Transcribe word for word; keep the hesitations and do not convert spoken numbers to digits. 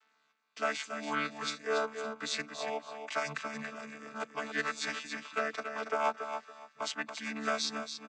Gleichwohl muss er so ein bisschen auch klein, klein, hat man hier tatsächlich Leiter da, was mitgehen lassen.